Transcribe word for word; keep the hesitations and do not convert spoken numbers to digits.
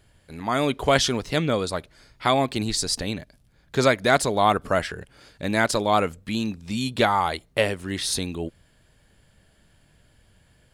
And my only question with him, though, is, like, how long can he sustain it? Because, like, that's a lot of pressure, and that's a lot of being the guy every single